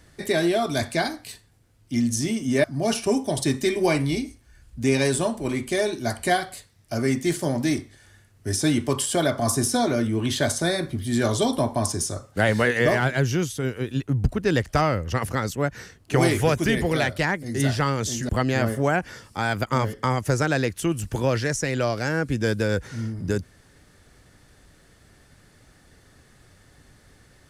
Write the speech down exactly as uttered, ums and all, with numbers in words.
À l'intérieur de la C A Q, il dit hier, moi je trouve qu'on s'est éloigné des raisons pour lesquelles la C A Q avait été fondée. Mais ça, il n'est pas tout seul à penser ça. Là. Yuri Chassin et plusieurs autres ont pensé ça. Ouais, ouais, Donc, euh, juste euh, beaucoup d'électeurs, Jean-François, qui ont oui, voté pour la C A Q, exact, et j'en suis exact. première ouais. fois, en, en, ouais. en faisant la lecture du projet Saint-Laurent, puis de... de, mm. de